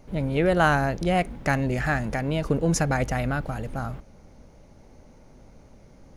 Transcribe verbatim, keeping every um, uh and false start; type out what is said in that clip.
อย่างนี้เวลาแยกกันหรือห่างกันเนี่ยคุณอุ้มสบายใจมากกว่าหรือเปล่า